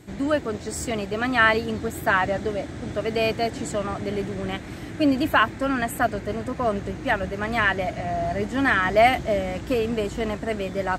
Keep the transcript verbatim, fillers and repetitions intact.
due concessioni demaniali in quest'area dove appunto vedete ci sono delle dune, quindi di fatto non è stato tenuto conto il piano demaniale eh, regionale eh, che invece ne prevede la